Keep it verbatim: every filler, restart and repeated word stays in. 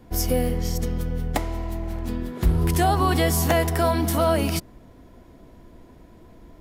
ciest. Kto bude svedkom tvojich